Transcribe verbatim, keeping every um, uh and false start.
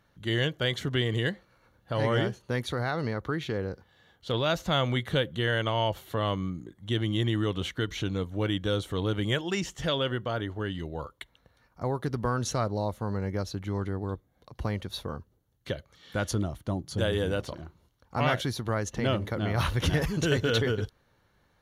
Garen, thanks for being here. How hey are guys. you? Thanks for having me. I appreciate it. So last time we cut Garen off from giving any real description of what he does for a living. At least tell everybody where you work. I work at the Burnside Law Firm in Augusta, Georgia. We're a plaintiff's firm. Okay. That's enough. Don't say that. Yeah, that's all. Yeah. I'm all actually right. surprised Tatum no, cut no, me off again. No. To tell you the truth.